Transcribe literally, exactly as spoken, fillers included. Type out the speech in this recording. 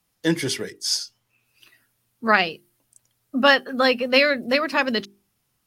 interest rates. Right. But like they were they were typing the